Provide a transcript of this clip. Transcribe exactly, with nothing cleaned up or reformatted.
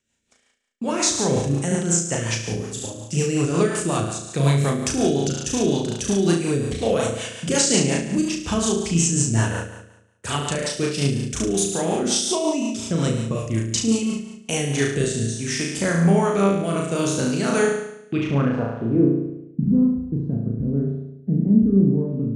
Why scroll through endless dashboards while dealing with alert floods, going from tool to tool to tool that you employ, guessing at which puzzle pieces matter? Context switching and tool sprawl are slowly killing both your team and your business. You should care more about one of those than the other. Which one is up to you? Drop the separate pillars and enter a world of